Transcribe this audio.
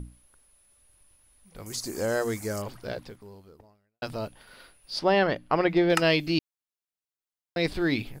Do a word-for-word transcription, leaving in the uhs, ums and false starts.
Don't be stupid. There we go. That took a little bit longer than I thought. Slam it. I'm going to give it an I D. twenty-three.